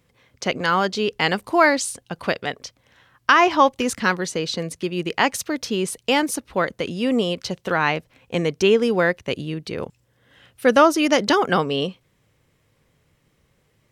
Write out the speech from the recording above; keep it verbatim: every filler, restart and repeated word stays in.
technology, and of course, equipment. I hope these conversations give you the expertise and support that you need to thrive in the daily work that you do. For those of you that don't know me,